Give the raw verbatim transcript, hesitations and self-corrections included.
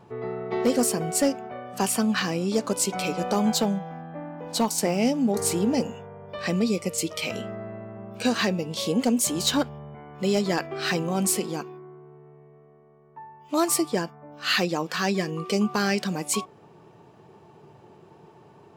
呢個神蹟發生喺一個節期嘅當中，作者冇指明係乜嘢嘅節期，卻係明顯咁指出呢一日係安息日。安息日係猶太人敬拜同埋節